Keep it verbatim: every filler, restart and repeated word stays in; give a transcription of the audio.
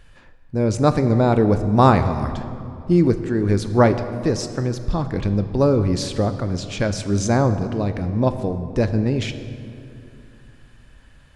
There is nothing the matter with my heart. He withdrew his right fist from his pocket, and the blow he struck on his chest resounded like a muffled detonation.